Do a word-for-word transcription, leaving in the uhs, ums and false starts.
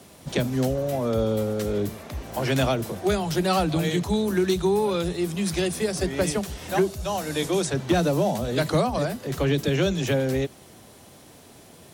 camions, euh, en général quoi. Ouais, en général. Donc oui. Du coup, le Lego est venu se greffer à cette oui. passion. Non, le... non, le Lego, c'est bien d'avant. D'accord. Et, ouais. et quand j'étais jeune, j'avais